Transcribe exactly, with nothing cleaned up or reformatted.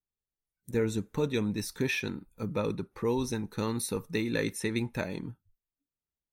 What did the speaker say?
There's a podium discussion about the pros and cons of daylight saving time.